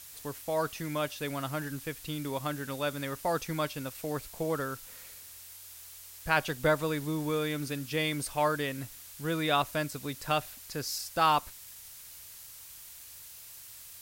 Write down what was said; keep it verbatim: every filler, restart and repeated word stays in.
were far too much. They went one hundred fifteen to one hundred eleven. They were far too much in the fourth quarter. Patrick Beverley, Lou Williams, and James Harden really offensively tough to stop.